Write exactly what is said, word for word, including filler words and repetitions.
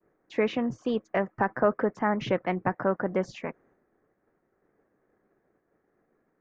administration seat of Pakokku Township and Pakokku District.